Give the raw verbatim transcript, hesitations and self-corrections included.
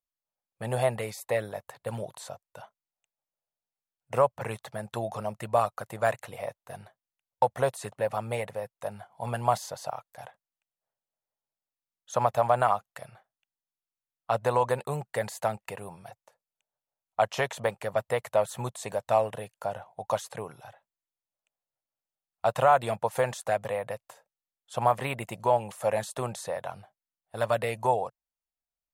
Men nu hände istället det motsatta. Dropprytmen tog honom tillbaka till verkligheten och plötsligt blev han medveten om en massa saker. Som att han var naken. Att det låg en unken stank i rummet. Att köksbänken var täckt av smutsiga tallrikar och kastruller. Att radion på fönsterbrädet, som han vridit igång för en stund sedan, eller var det igår,